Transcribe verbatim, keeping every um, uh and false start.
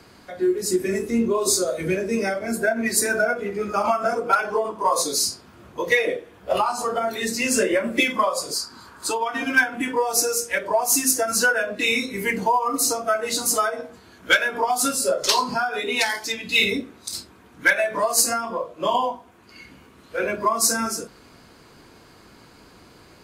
Activities, if anything goes, uh, if anything happens, then we say that it will come under background process. Okay. The last but not least is a empty process. So what do you mean by empty process? A process is considered empty if it holds some conditions like when a process don't have any activity, when a process have no, when a process